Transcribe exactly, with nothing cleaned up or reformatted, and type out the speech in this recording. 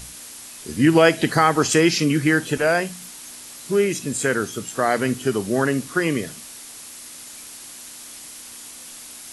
If you like the conversation you hear today, please consider subscribing to the Warning Premium.